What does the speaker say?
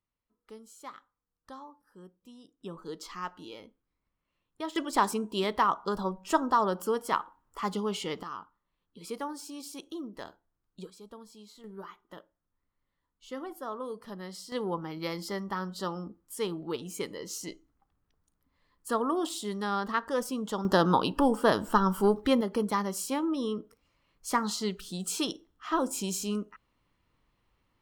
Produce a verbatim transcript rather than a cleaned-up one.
跟下高和低有何差别？要是不小心跌倒，额头撞到了左脚，他就会学到有些东西是硬的，有些东西是软的。学会走路可能是我们人生当中最危险的事。走路时呢，他个性中的某一部分仿佛变得更加的鲜明，像是脾气、好奇心，